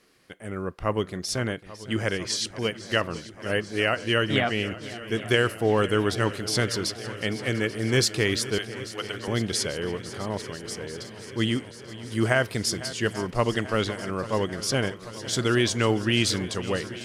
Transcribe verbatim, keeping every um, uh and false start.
and a Republican Senate, you had a split government, right? The the argument yep. being that therefore there was no consensus, and and that in this case, that what they're going to say, or what McConnell's going to say is, well, you you have consensus. You have a Republican president and a Republican Senate, so there is no reason to wait.